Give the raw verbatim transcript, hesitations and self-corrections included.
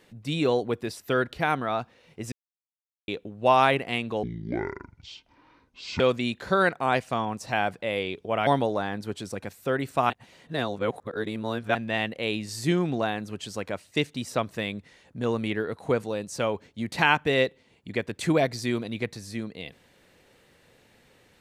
deal with this third camera is a wide angle lens. So the current iPhones have a what I normal lens, which is like a thirty-five and then a zoom lens, which is like a fifty something millimeter equivalent. So you tap it, you get the two X zoom, and you get to zoom in.